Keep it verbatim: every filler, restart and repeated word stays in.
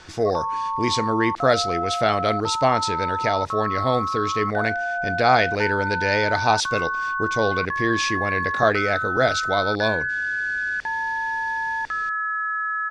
Four, Lisa Marie Presley was found unresponsive in her California home Thursday morning and died later in the day at a hospital. We're told it appears she went into cardiac arrest while alone.